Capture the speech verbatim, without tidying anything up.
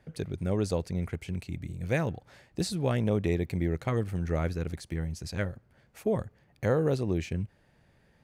with no resulting encryption key being available. This is why no data can be recovered from drives that have experienced this error. four. Error resolution